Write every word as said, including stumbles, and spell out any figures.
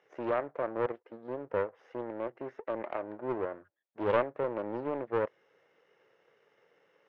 Scianta mortiginto sin metis en angulon, dirante neniun vorton.